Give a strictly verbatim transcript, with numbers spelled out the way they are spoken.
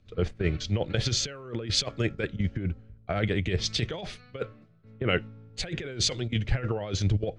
of things. Not necessarily something that you could, uh, I guess, tick off, but, you know, take it as something you'd categorize into what